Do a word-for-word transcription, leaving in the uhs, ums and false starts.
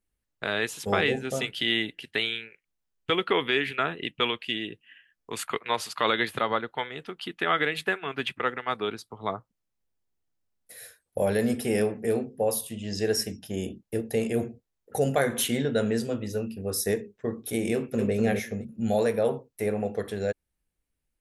É, esses países, Opa, assim, que, que tem, pelo que eu vejo, né, e pelo que os co- nossos colegas de trabalho comentam, que tem uma grande demanda de programadores por lá. olha, Nick, eu, eu posso te dizer assim que eu tenho, eu compartilho da mesma visão que você, porque eu também acho mó legal ter uma oportunidade